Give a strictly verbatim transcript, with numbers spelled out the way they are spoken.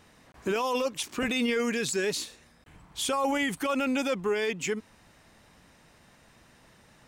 It all looks pretty new, does this? So we've gone under the bridge and